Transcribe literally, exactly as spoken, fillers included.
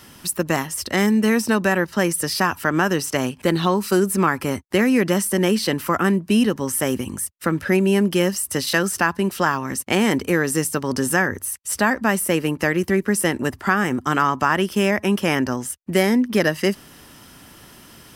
It's the best, and there's no better place to shop for Mother's Day than Whole Foods Market. They're your destination for unbeatable savings, from premium gifts to show-stopping flowers and irresistible desserts. Start by saving thirty-three percent with Prime on all body care and candles. Then get a fifty